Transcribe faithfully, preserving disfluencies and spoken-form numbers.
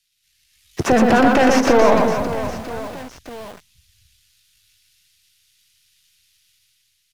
Chcem tam ten stôl.